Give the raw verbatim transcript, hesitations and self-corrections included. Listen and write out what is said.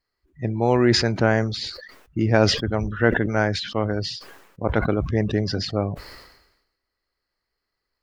In more recent times, he has become recognized for his watercolor paintings as well.